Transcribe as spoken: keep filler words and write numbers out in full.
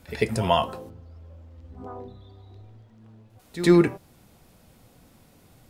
picked him up. Dude.